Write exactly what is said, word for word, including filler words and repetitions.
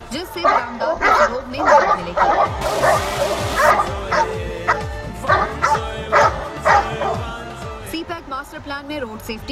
जिससे तांडव को रोकने में मदद मिलेगी। सी पैक मास्टर प्लान में रोड सेफ्टी